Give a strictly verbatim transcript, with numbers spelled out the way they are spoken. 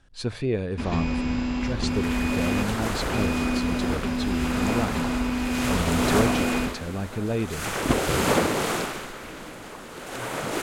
Sofia Ivanovna dressed the little girl in nice clothes and took her to and around, and to educate her like a lady.